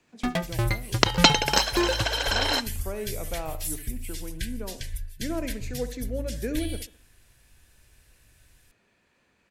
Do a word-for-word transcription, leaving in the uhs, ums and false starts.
That's what you don't know. How do you pray about your future when you don't, you're not even sure what you want to do in the